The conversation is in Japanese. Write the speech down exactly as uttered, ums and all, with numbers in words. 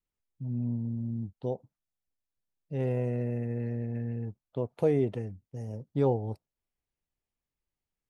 うーんと、えーっと、トイレで用を